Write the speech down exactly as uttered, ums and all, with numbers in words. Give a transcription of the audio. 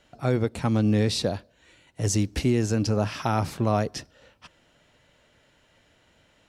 overcome inertia as he peers into the half-light